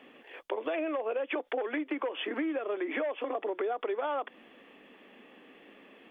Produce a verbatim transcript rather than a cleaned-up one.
protegen los derechos políticos, civiles, religiosos, la propiedad privada,